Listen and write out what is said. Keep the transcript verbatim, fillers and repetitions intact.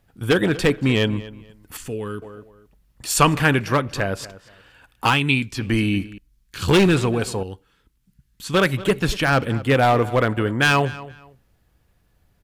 they're going to take me in for some kind of drug test. I need to be clean as a whistle so that I could get this job and get out of what I'm doing now.